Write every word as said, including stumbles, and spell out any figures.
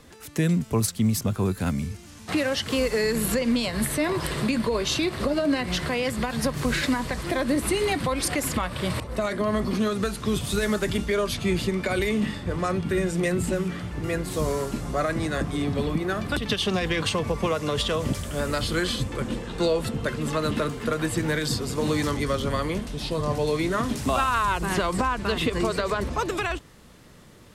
w tym polskimi smakołykami. Pierożki z mięsem, bigosik, goloneczka jest bardzo pyszna, tak tradycyjne polskie smaki. Tak, mamy kuchnię uzbecką, sprzedajemy takie pierożki chinkali, manty z mięsem, mięso, baranina i wołowina. Co się cieszy największą popularnością? Nasz ryż, taki plow, tak zwany tra tradycyjny ryż z wołowiną i warzywami, suszona wołowina. Bardzo, bardzo, bardzo się podoba. Odwraż